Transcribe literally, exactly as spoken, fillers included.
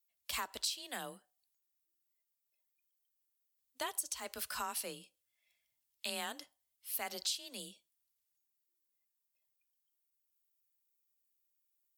Cappuccino. That's a type of coffee. And fettuccine.